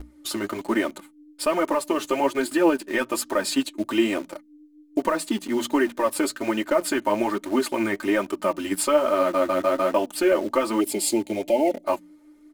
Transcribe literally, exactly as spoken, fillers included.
конкурентов. Самое простое, что можно сделать, это спросить у клиента. Упростить и ускорить процесс коммуникации поможет высланная клиенту таблица, а в столбце указывается ссылка на товар, а